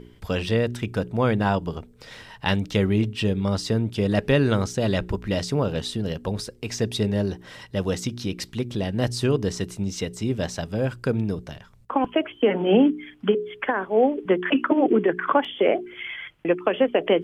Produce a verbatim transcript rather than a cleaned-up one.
Projet Tricote-moi un arbre. Anne Kerridge mentionne que l'appel lancé à la population a reçu une réponse exceptionnelle. La voici qui explique la nature de cette initiative à saveur communautaire. Confectionner des petits carreaux de tricot ou de crochet. Le projet s'appelle